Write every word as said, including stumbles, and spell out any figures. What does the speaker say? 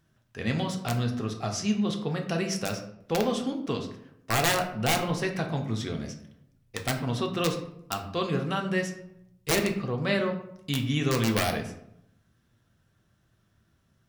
Tenemos a nuestros asiduos comentaristas todos juntos para darnos estas conclusiones. Están con nosotros Antonio Hernández, Eric Romero y Guido Olivares.